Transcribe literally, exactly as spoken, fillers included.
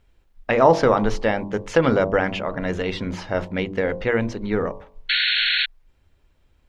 I also understand that similar branch organizations have made their appearance in Europe.